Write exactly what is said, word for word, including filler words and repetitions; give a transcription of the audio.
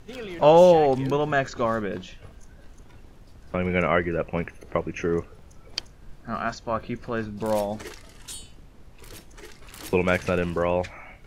Oh, Middlemax garbage. I'm not even gonna argue that point, 'cause it's probably true. Now, Aspak, he plays Brawl. Middlemax not in Brawl.